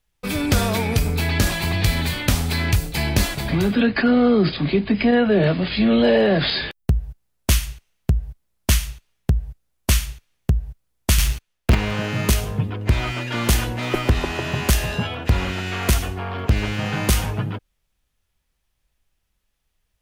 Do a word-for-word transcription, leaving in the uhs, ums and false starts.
Come to the coast, we'll get together, have a few laughs.